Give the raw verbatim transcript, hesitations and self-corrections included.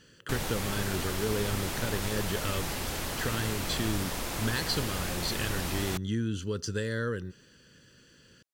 Crypto miners are really on the cutting edge of trying to maximize energy and use what's there. And